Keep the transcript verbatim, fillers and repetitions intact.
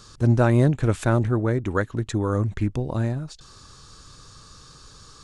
Then Diane could have found her way directly to her own people, I asked.